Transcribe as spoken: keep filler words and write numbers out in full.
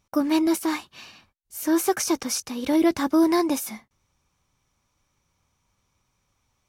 ごめんなさい。創作者としていろいろ多忙なんです。